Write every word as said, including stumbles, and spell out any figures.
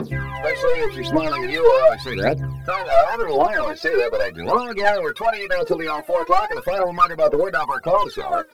Especially if she's smiling at you. I always say that. I don't know why I always say that, but I do. Well, yeah, we're twenty-eight now until the hour four o'clock, and a final reminder about the word off our call this hour.